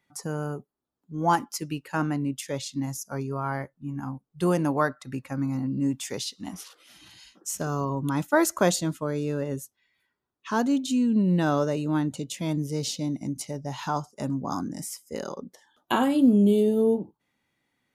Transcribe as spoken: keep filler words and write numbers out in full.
to want to become a nutritionist, or you are, you know, doing the work to becoming a nutritionist. So my first question for you is, how did you know that you wanted to transition into the health and wellness field? I knew